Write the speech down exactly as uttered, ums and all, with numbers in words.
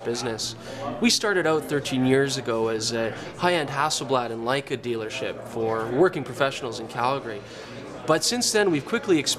business. We started out thirteen years ago as a high-end Hasselblad and Leica dealership for working professionals in Calgary. But since then, we've quickly expanded